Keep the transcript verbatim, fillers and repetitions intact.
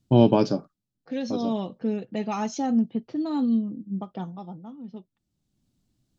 어, 맞아. 맞아. 그래서 그 내가 아시아는 베트남밖에 안 가봤나? 그래서